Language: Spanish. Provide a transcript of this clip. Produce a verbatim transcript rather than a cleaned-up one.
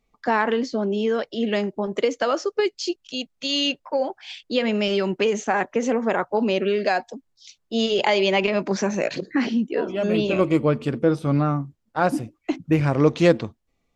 buscar el sonido y lo encontré, estaba súper chiquitico y a mí me dio un pesar que se lo fuera a comer el gato. Y adivina qué me puse a hacer. Ay, Dios Obviamente mío. lo que cualquier persona hace, dejarlo quieto.